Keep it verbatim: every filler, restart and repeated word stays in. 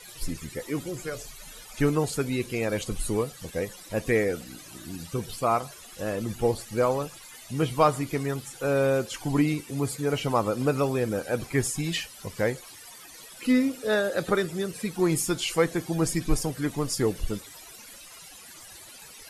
específica. Eu confesso que eu não sabia quem era esta pessoa, ok? Até tropeçar uh, no post dela, mas basicamente uh, descobri uma senhora chamada Madalena Abcacis, ok? Que uh, aparentemente ficou insatisfeita com uma situação que lhe aconteceu. Portanto,